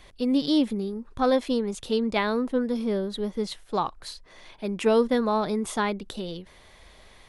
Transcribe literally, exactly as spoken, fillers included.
In the evening, Polyphemus came down from the hills with his flocks, and drove them all inside the cave.